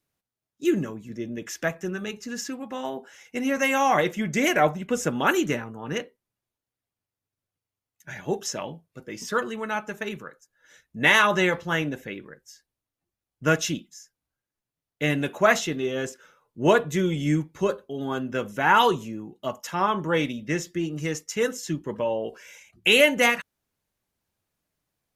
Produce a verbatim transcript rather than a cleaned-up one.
You know you didn't expect them to make it to the Super Bowl, and here they are. If you did, I hope you put some money down on it. I hope so, but they certainly were not the favorites. Now they are playing the favorites, the Chiefs. And the question is, what do you put on the value of Tom Brady, this being his tenth Super Bowl, and that